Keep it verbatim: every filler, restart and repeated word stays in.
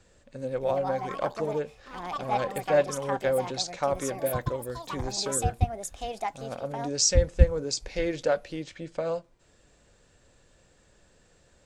and then it will automatically upload it. Uh, if that didn't work, I would just copy it back over to the server. Uh, I'm going to do the same thing with this page.php file.